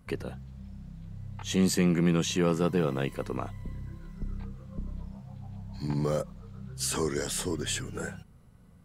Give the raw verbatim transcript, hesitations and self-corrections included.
けた。新選組の仕業ではないかとな。まあそりゃそうでしょうね。